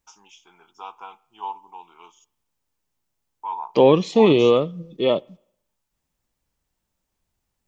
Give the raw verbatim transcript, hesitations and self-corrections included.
mi işlenir? Zaten yorgun oluyoruz falan. Doğru O söylüyor. açıdan. Ya